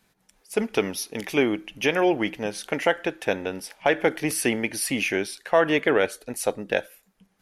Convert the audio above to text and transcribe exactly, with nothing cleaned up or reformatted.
Symptoms include general weakness, contracted tendons, hyperglycemic seizures, cardiac arrest, and sudden death.